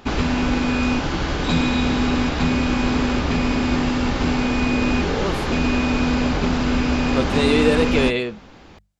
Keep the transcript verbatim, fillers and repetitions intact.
No tenía yo idea de que